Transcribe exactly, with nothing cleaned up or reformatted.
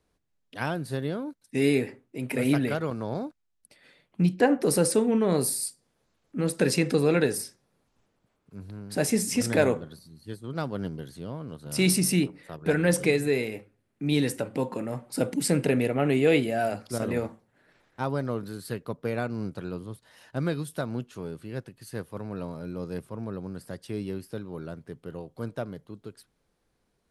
Ah, ¿en serio? Sí, Pero está increíble. caro, ¿no? Ni tanto, o sea, son unos, unos trescientos dólares. O Ujú. sea, sí, es- sí es Buena caro. inversión, sí es una buena inversión, o Sí, sea, sí, sí, estamos pero no es hablando que es de... de miles tampoco, ¿no? O sea, puse entre mi hermano y yo y ya Claro. salió. Ah, bueno, se se cooperan entre los dos. A mí me gusta mucho, eh, fíjate que ese de Fórmula, lo de Fórmula uno está chido y he visto el volante, pero cuéntame tú tu experiencia.